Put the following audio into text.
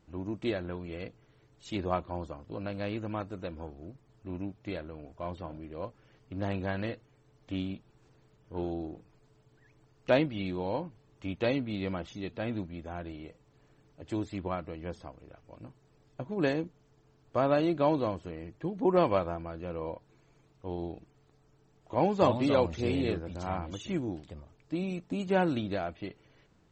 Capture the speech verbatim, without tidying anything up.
လူလူတရလုံးရဲ့ရှေ့သွားခေါင်းဆောင်သူနိုင်ငံရေးသမားတက်တက်မဟုတ်ဘူးလူလူတရလုံးကိုခေါင်းဆောင်ပြီးတော့ဒီနိုင်ငံနဲ့ဒီဟိုတိုင်းပြည်ရောဒီတိုင်းပြည်ထဲမှာရှိတဲ့တိုင်းသူပြည်သားတွေရဲ့အကျိုးစီးပွားအတွက်ရွက်ဆောင်နေတာပေါ့နော်အခုလည်းဘာသာရေးခေါင်းဆောင်ဆိုရင်ဒုဗုဒ္ဓဘာသာမှာကျတော့ဟိုခေါင်းဆောင်တယောက်ထင်းရဲ့စကားမရှိဘူးတီးတီးခြားလီဒါအဖြစ်